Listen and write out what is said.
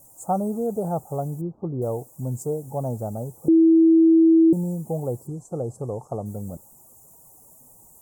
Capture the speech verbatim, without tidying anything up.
सानैबो देहा फालांगि खुलियाव मोनसे गनायजानाय फोथायनि गंग्लायथि सोलाय सोल' खालामदोंमोन।